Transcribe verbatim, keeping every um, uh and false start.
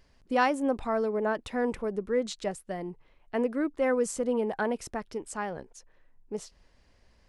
The eyes in the parlor were not turned toward the bridge just then, and the group there was sitting in unexpectant silence. Miss